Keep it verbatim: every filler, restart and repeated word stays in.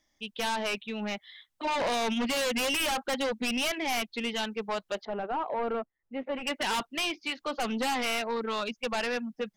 कि क्या है, क्यों है। तो uh, मुझे रियली आपका जो ओपिनियन है एक्चुअली जान के बहुत अच्छा लगा, और जिस तरीके से आपने इस चीज को समझा है और इसके बारे में मुझसे